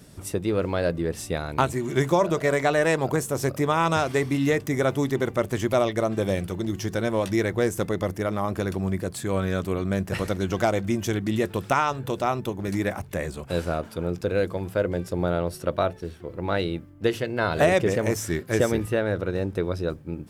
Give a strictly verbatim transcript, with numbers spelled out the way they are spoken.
Iniziativa ormai da diversi anni. Anzi, ricordo che regaleremo questa settimana dei biglietti gratuiti per partecipare al grande evento, quindi ci tenevo a dire questo, e poi partiranno anche le comunicazioni, naturalmente potrete giocare e vincere il biglietto tanto tanto, come dire, atteso. Esatto, un'ulteriore conferma insomma la nostra parte ormai decennale, eh perché beh, siamo, eh sì, eh siamo sì. insieme praticamente quasi dal,